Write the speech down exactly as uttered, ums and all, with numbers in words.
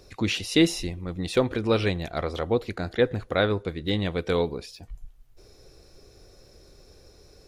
В текущей сессии мы внесем предложение о разработке конкретных правил поведения в этой области.